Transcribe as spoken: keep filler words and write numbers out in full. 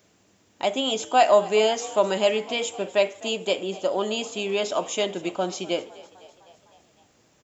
I think it's quite obvious from a heritage perspective that it's the only serious option to be considered